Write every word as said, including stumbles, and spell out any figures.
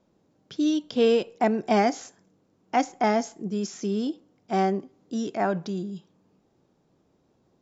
P K M S S S D C and E L D